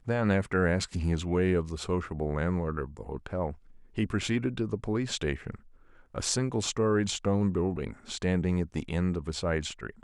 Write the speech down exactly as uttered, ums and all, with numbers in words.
Then, after asking his way of the sociable landlord of the hotel, he proceeded to the police station, a single-storied stone building standing at the end of a side street.